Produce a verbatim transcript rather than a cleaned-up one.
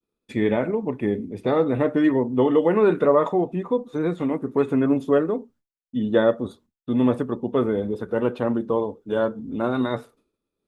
considerarlo, porque está, ajá, te digo, lo, lo bueno del trabajo fijo, pues es eso, ¿no? Que puedes tener un sueldo y ya, pues, tú nomás te preocupas de, de sacar la chamba y todo, ya nada más.